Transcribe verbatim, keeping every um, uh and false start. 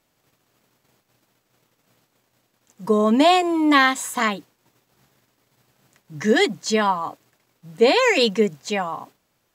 ごめんなさい。Good job. Very good job.